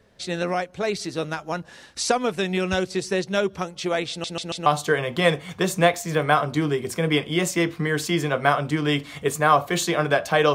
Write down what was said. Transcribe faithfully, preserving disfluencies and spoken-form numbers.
in the right places on that one. Some of them you'll notice there's no punctuation roster. And again, this next season of Mountain Dew League, it's going to be an E S C A Premier season of Mountain Dew League. It's now officially under that title.